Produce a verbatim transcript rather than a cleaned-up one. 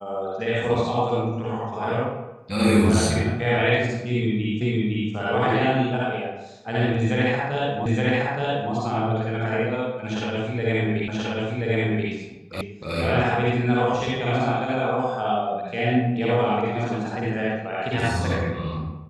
تلاقي فرص افضل ممكن تروح القاهره. ايوه آه، في بالظبط. في مراكز كتير من دي كتير من دي، فالواحد يعني لا يعني انا بالنسبه لي حتى بالنسبه لي حتى المصنع اللي انا بكلمك عليه ده انا شغال فيه ده جانب بيتي، انا شغال فيه ده جانب بيتي. لو انا ايوه حبيت ان انا اروح شركه مثلا او كده اروح آه، مكان يبعد عن بيتي مثلا ساعتين ثلاثه، فاكيد هسافر. بالظبط اه.